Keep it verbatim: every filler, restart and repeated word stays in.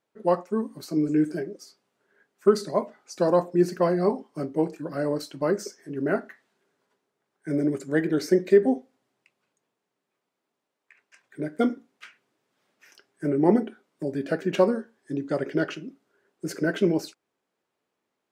Walkthrough of some of the new things. First off, start off Music I O on both your iOS device and your Mac, and then with a regular sync cable, connect them. In a moment, they'll detect each other and you've got a connection. This connection will